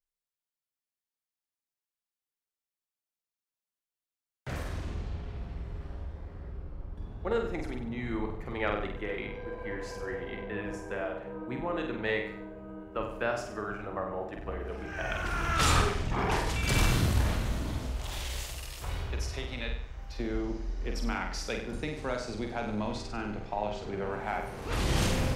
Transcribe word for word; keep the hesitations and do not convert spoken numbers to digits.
One of the things we knew coming out of the gate with Gears three is that we wanted to make the best version of our multiplayer that we had. It's taking it to its max. Like, the thing for us is we've had the most time to polish that we've ever had.